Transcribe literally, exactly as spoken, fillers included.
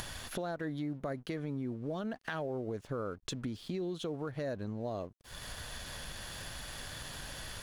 flatter you by giving you one hour with her to be heels over head in love.